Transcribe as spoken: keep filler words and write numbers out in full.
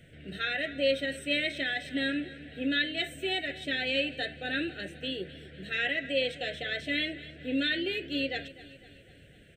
भारतदेशस्य शासनं हिमालयस्य रक्षायै तत्परम् अस्ति। भारत देश का शासन हिमालय की रक्षा